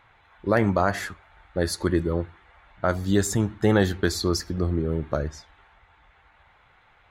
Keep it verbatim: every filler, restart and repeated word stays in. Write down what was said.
Lá embaixo, na escuridão, havia centenas de pessoas que dormiam em paz.